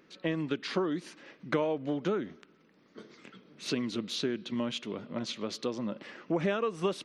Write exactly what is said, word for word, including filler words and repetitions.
and the truth, God will do. Seems absurd to most of us, doesn't it? Well, how does this